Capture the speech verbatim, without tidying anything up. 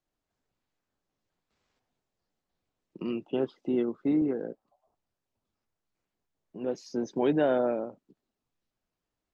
مم، في ناس كتير وفي. بس اسمه ايه ده؟